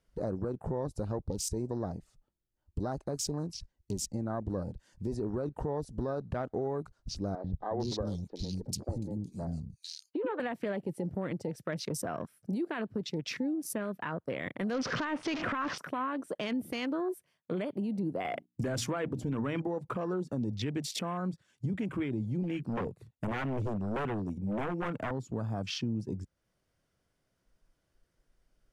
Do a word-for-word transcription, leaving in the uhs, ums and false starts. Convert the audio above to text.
at Red Cross to help us save a life. Black excellence is in our blood. Visit redcrossblood.org slash our blood to make an appointment now. You know that I feel like it's important to express yourself. You got to put your true self out there. And those classic Crocs, clogs, and sandals let you do that. That's right. Between the rainbow of colors and the Jibbitz charms, you can create a unique look. And I mean literally, no one else will have shoes exactly.